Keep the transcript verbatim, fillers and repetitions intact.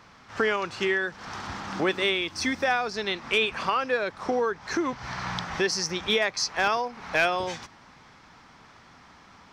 Pre-owned here with a two thousand eight Honda Accord Coupe. This is the E X L L